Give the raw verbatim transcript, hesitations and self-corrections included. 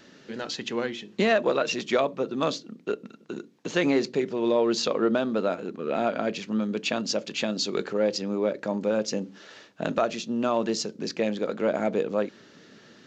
in that situation. Yeah, well, that's his job. But the most the, the, the thing is, people will always sort of remember that. But I, I just remember chance after chance that we're creating, we weren't converting. And but I just know this this game's got a great habit of like